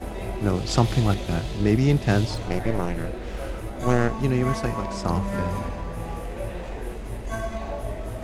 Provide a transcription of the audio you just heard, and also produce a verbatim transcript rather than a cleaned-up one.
You know, something like that. Maybe intense, maybe minor. Where, you know, you would say like soften,